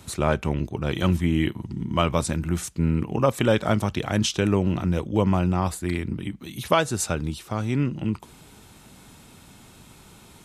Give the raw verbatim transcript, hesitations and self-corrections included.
Leitung oder irgendwie mal was entlüften oder vielleicht einfach die Einstellungen an der Uhr mal nachsehen. Ich weiß es halt nicht. Fahr hin und